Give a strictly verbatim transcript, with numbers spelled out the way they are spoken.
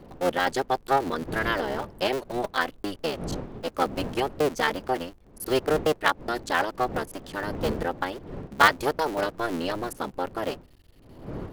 ଓ ରାଜପଥ ମନ୍ତ୍ରଣାଳୟ ଏମ୍ ଓ ଆର୍ T H ଏକ ବିଜ୍ଞପ୍ତି ଜାରି କରି ସ୍ୱୀକୃତି ପ୍ରାପ୍ତ ଚାଳକ ପ୍ରଶିକ୍ଷଣ କେନ୍ଦ୍ର ପାଇଁ ବାଧ୍ୟତାମୂଳକ ନିୟମ ସମ୍ପର୍କରେ